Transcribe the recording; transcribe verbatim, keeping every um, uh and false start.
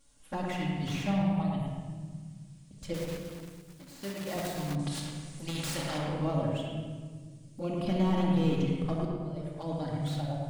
fraction is shown on a tip. Civic excellence needs the help of others. One cannot engage in public life all by himself.